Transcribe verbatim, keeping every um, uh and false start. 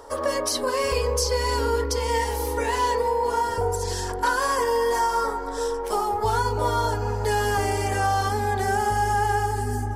Between two different worlds, I long for one more night on earth.